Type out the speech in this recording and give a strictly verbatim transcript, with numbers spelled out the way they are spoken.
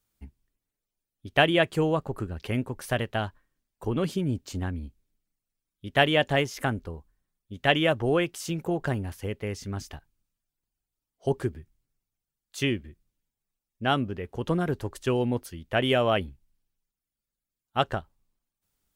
イタリア共和国が建国されたこの日にちなみ、イタリア大使館とイタリア貿易振興会が制定しました。北部、中部、南部で異なる特徴を持つイタリアワイン。赤、